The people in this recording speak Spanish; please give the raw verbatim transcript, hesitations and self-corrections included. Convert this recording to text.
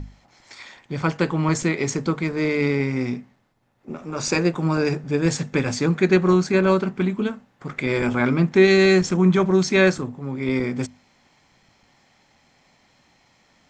Le falta como ese, ese toque de, no, no sé, de como de, de desesperación que te producía las otras películas, porque realmente, según yo, producía eso, como que